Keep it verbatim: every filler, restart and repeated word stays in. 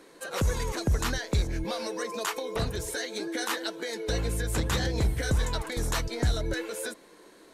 I really come for nothing. Mama raised no fool, I'm just saying, cousin. I've been thugging since a youngin', cousin. I've been stacking hella paper since